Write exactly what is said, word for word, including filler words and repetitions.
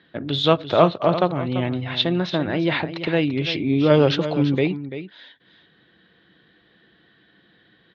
بالضبط آه، آه طبعًا، يعني عشان مثلًا أي حد كده يش يشوفكم من بعيد